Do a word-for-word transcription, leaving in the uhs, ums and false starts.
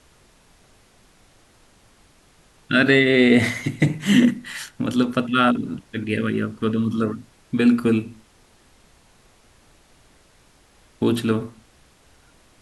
अरे मतलब पतला लग गया भाई आपको तो मतलब। बिल्कुल। पूछ लो।